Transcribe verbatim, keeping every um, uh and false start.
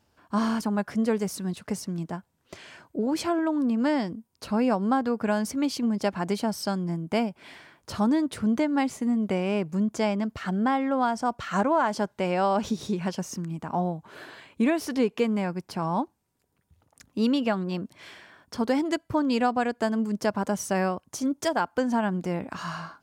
아, 정말 근절됐으면 좋겠습니다. 오셜롱님은 저희 엄마도 그런 스매싱 문자 받으셨었는데 저는 존댓말 쓰는데 문자에는 반말로 와서 바로 아셨대요. 히히 하셨습니다. 어, 이럴 수도 있겠네요. 그쵸? 이미경님, 저도 핸드폰 잃어버렸다는 문자 받았어요. 진짜 나쁜 사람들. 아,